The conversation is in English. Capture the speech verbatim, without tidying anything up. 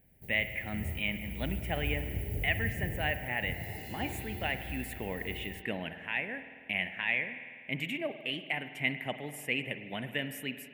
Bed comes in, and let me tell you, ever since I've had it, my sleep I Q score is just going higher and higher. And did you know eight out of ten couples say that one of them sleeps